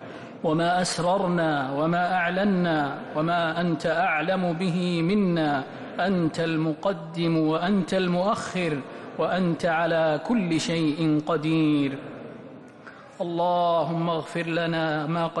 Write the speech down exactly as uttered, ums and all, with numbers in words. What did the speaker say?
وما أسررنا وما أعلنا وما أنت أعلم به منا، أنت المقدم وأنت المؤخر وأنت على كل شيء قدير. اللهم اغفر لنا ما